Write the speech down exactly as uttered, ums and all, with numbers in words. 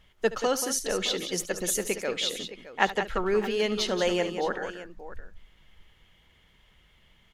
The closest ocean is the Pacific Ocean, at the Peruvian-Chilean border.